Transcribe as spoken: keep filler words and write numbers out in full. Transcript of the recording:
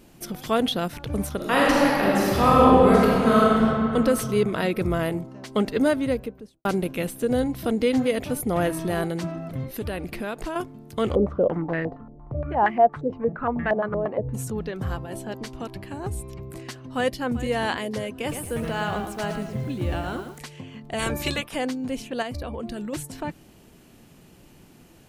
Unsere Freundschaft, unseren Alltag als Frau, Working Mom und das Leben allgemein. Und immer wieder gibt es spannende Gästinnen, von denen wir etwas Neues lernen. Für deinen Körper und unsere Umwelt. Ja, herzlich willkommen bei einer neuen Episode im Haarweisheiten-Podcast. Heute haben wir eine Gästin da, und zwar die Julia. Ähm, viele kennen dich vielleicht auch unter Lustfaktor.